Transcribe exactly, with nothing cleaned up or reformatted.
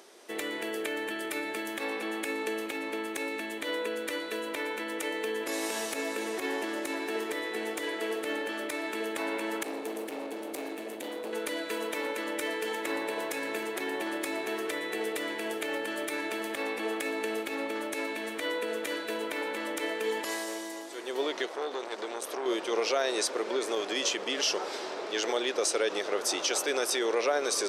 Великі холдинги демонструють урожайність приблизно вдвічі більшу, ніж малі та середні гравці. Частина цієї урожайності